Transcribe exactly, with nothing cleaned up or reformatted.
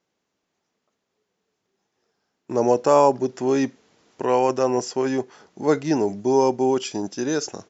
намотала бы твои провода на свою вагину было бы очень интересно